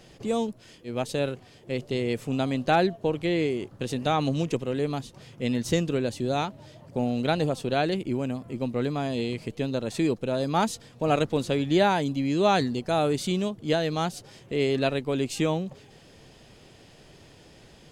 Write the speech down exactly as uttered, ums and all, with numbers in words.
Va a ser este, fundamental porque presentábamos muchos problemas en el centro de la ciudad, con grandes basurales y bueno y con problemas de gestión de residuos, pero además con la responsabilidad individual de cada vecino y además eh, la recolección